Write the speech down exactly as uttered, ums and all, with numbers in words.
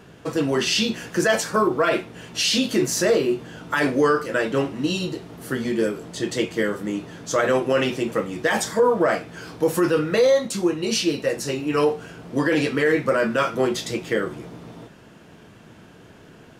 Something where she, because that's her right. She can say, I work and I don't need for you to, to take care of me, so I don't want anything from you. That's her right. But for the man to initiate that and say, you know, we're going to get married, but I'm not going to take care of you.